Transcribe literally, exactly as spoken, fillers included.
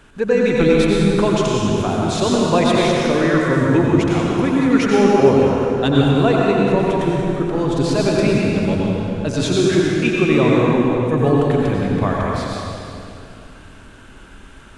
The baby policeman, Constable McFadden, summoned by special courier from Booperstown, quickly restored order, and with lightning promptitude proposed the seventeenth of the month as a solution equally honourable for both contending parties.